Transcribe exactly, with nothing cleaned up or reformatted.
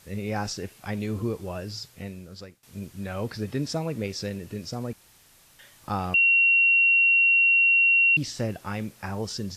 And he asked if I knew who it was, and I was like, no, because it didn't sound like Mason. It didn't sound like... Um, he said, I'm Allison's